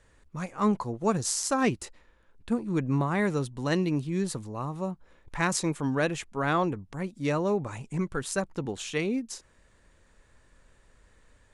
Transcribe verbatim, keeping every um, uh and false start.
My uncle, what a sight! Don't you admire those blending hues of lava, passing from reddish-brown to bright yellow by imperceptible shades?